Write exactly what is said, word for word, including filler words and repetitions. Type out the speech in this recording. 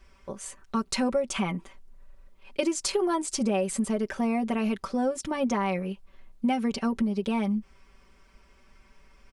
October tenth. It is two months today since I declared that I had closed my diary, never to open it again.